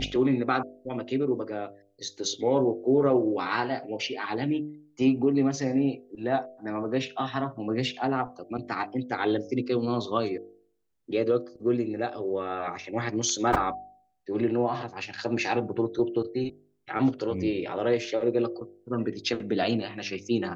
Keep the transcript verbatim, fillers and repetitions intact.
تقول ان بعد ما كبر وبقى استثمار وكوره وعلى وشيء عالمي تيجي تقول لي مثلا ايه لا انا ما بقاش احرف وما بقاش العب؟ طب ما انت ع... انت علمتني كده وانا صغير. جاي دلوقتي تقول لي ان لا هو عشان واحد نص ملعب تقول لي ان هو احرف عشان خد مش عارف بطوله ايه وبطوله ايه. يا عم بطولات ايه؟ على راي الشاعر قال لك كره القدم بتتشاف بالعين احنا شايفينها.